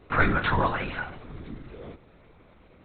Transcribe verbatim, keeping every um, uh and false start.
prematurely.